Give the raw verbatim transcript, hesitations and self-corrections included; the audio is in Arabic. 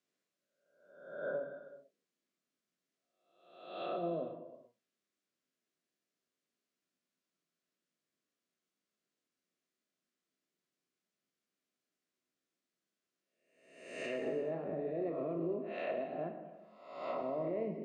لا، خلي بالك برضه. لا. اه ماشي.